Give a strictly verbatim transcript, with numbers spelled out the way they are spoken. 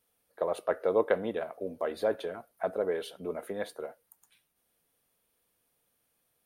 Que l'espectador que mira un paisatge a través d'una finestra.